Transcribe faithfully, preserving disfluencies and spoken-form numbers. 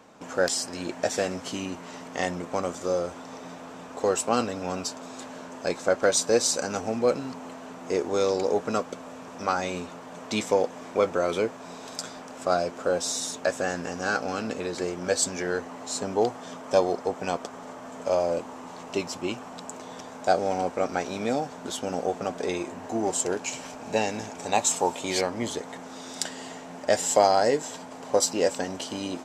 press the F N key and one of the corresponding ones. Like if I press this and the home button, it will open up my default web browser. If I press F N and that one, it is a messenger symbol that will open up uh, Digsby. That one will open up my email. This one will open up a Google search. Then the next four keys are music. F five plus the F N key